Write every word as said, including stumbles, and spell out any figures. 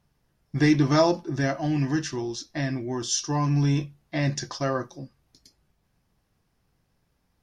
They developed their own rituals and were strongly anti-clerical.